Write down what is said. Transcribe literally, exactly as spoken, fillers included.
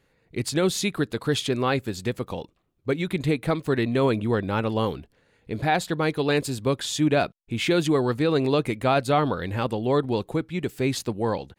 It's no secret the Christian life is difficult, but you can take comfort in knowing you are not alone. In Pastor Michael Lance's book, Suit Up, he shows you a revealing look at God's armor and how the Lord will equip you to face the world.